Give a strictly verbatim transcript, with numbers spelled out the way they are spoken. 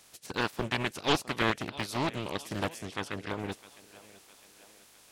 von dem jetzt ausgewählte Episoden aus den letzten, ich weiß gar nicht, wie lange das